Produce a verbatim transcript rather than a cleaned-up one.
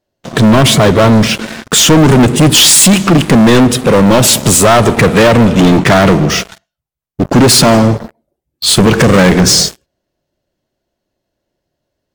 que nós saibamos que somos remetidos ciclicamente para o nosso pesado caderno de encargos. O coração sobrecarrega-se.